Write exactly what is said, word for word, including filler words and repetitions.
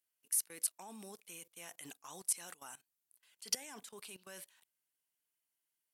experts on Motete in Aotearoa. Today I'm talking with